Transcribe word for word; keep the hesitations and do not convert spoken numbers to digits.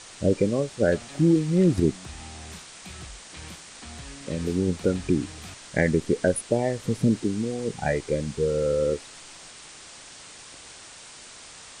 I can also add cool music and remove them too. And if you aspire for something more, I can just